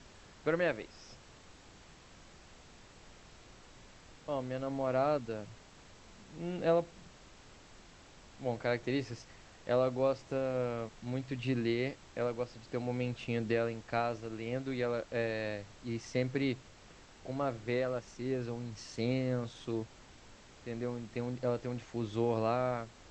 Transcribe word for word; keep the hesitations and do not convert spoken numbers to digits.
Agora é minha vez. Ó, oh, minha namorada... Ela... Bom, características... Ela gosta muito de ler. Ela gosta de ter um momentinho dela em casa lendo. E ela é... E sempre com uma vela acesa, um incenso... Entendeu? Tem um... Ela tem um difusor lá...